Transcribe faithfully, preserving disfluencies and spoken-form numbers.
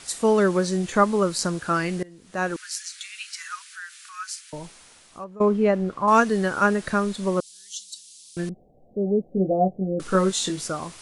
Fuller was in trouble of some kind, and that it was his duty to help her if possible. Although he had an odd and unaccountable aversion to the woman, for which he had often reproached himself.